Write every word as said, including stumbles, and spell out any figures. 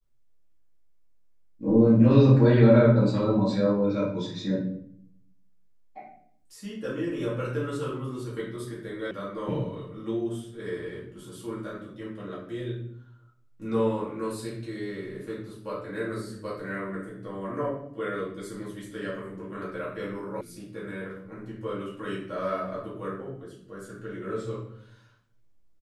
O incluso se puede llegar a cansar demasiado esa posición. Sí, también, y aparte no sabemos los efectos que tenga dando luz, eh, pues azul tanto tiempo en la piel. No, no sé qué efectos pueda tener, no sé si pueda tener algún efecto o no, pero pues hemos visto ya, por ejemplo, con la terapia de luz roja, sí tener un tipo de luz proyectada a tu cuerpo, pues puede ser peligroso.